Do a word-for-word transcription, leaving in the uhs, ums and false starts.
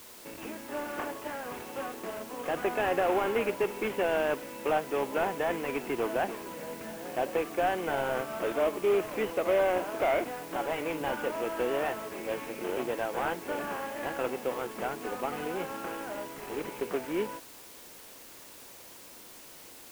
Katakan ada one ni kita pitch uh, plus dua belas dan negatif dua belas. Katakan uh, kalau apa tu pitch tak payah tukar eh? Tak payah, ini nak check betul je kan. Biasa kita ada one. Dan kalau kita on sekarang terbang ni. Jadi kita pergi